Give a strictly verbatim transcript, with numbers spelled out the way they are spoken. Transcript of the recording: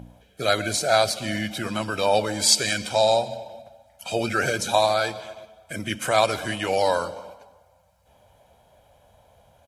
that I would just ask you to remember to always stand tall, hold your heads high, and be proud of who you are.